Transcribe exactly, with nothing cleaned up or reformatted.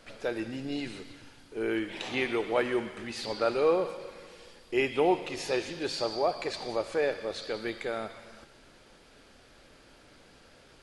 capitale est Ninive, euh, qui est le royaume puissant d'alors. Et donc, il s'agit de savoir qu'est-ce qu'on va faire, parce qu'avec un...